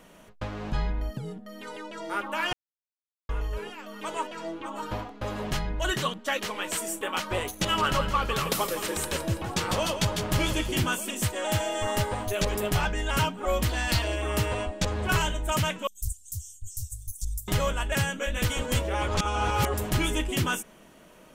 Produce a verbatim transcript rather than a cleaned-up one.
Adaya. Mama, mama. Only don't check for my system, I beg. Now I know Babylon for my system. Oh, music in my system. Then with the Babylon problem. Trying to tell my co- all of them when they give me drama. Music in my